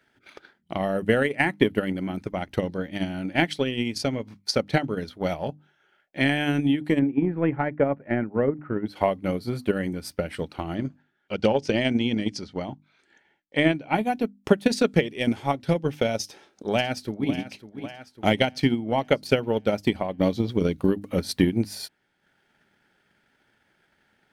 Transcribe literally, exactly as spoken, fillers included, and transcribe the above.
are very active during the month of October and actually some of September as well. And you can easily hike up and road cruise hognoses during this special time, adults and neonates as well. And I got to participate in Hogtoberfest last week. Last week. Last week. I got to walk up several dusty hognoses with a group of students.